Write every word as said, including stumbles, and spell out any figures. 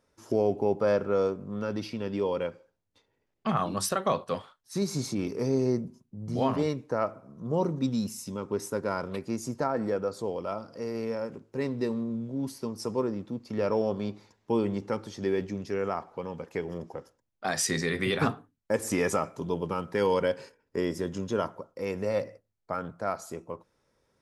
fuoco per una decina di ore. Ah, uno stracotto. Sì, sì, sì, e Buono. diventa morbidissima questa carne che si taglia da sola e eh, prende un gusto e un sapore di tutti gli aromi. Poi ogni tanto ci deve aggiungere l'acqua, no? Perché comunque Eh sì, si ritira. eh sì, esatto, dopo tante ore eh, si aggiunge l'acqua ed è fantastico, è qualcosa